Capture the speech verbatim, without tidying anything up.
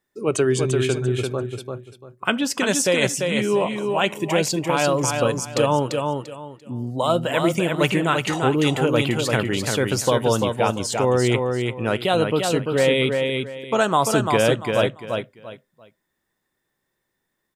What's a reason What's a reason you shouldn't display? display? I'm just gonna just say, gonna if say you, you like the Dresden Files, but don't don't love everything, everything like you're not like you're totally into it, like you're just kind of reading surface level, and you've got the story, and you're like, yeah, the books are great, but I'm also good, like like like.